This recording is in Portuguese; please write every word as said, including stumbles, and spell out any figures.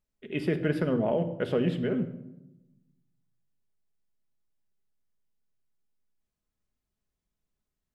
Esse é a experiência normal? É só isso mesmo?